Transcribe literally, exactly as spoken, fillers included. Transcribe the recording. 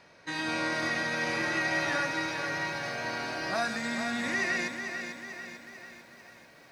Ali